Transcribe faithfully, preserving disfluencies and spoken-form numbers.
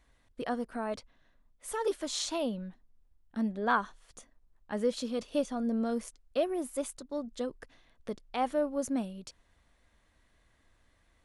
The other cried, "Sally, for shame!" and laughed, as if she had hit on the most irresistible joke that ever was made.